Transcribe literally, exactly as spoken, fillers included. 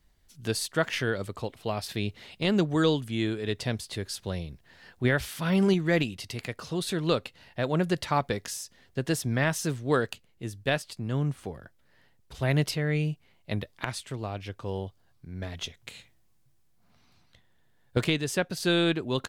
the structure of occult philosophy and the worldview it attempts to explain. We are finally ready to take a closer look at one of the topics that this massive work is best known for: planetary and astrological magic. Okay, this episode will